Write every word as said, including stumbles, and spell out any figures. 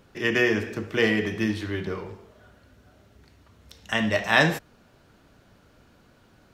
it is to play the didgeridoo? And the answer